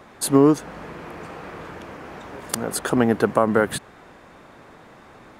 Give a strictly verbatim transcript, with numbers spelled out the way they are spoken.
Smooth. That's coming into Bamberg.